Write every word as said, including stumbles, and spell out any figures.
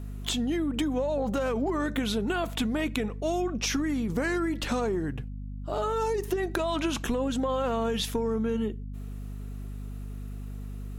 You do all that work is enough to make an old tree very tired. I think I'll just close my eyes for a minute.